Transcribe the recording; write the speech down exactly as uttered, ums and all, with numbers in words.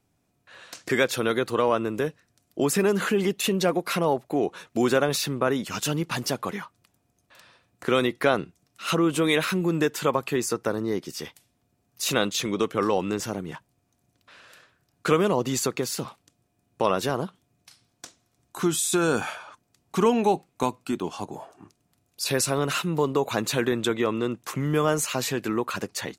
그가 저녁에 돌아왔는데 옷에는 흙이 튄 자국 하나 없고 모자랑 신발이 여전히 반짝거려. 그러니깐 하루 종일 한 군데 틀어박혀 있었다는 얘기지. 친한 친구도 별로 없는 사람이야. 그러면 어디 있었겠어? 뻔하지 않아? 글쎄, 그런 것 같기도 하고. 세상은 한 번도 관찰된 적이 없는 분명한 사실들로 가득 차 있지.